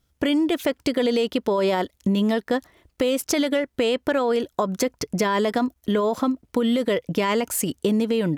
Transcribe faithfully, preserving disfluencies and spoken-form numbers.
Print ഇഫക്റ്റുകളിലേക്ക് പോയാൽ നിങ്ങൾക്ക് പേസ്റ്റലുകൾ paper oil object ജാലകം ലോഹം പുല്ലുകൾ ഗാലക്സി എന്നിവയുണ്ട്.